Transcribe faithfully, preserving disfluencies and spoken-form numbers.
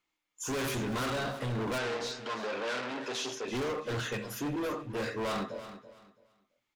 Fue filmada en lugares donde realmente sucedió el genocidio de Ruanda.